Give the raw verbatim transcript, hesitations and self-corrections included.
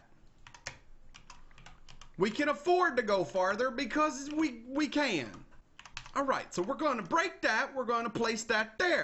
We can afford to go farther because we, we can. All right, so we're going to break that. We're going to place that there.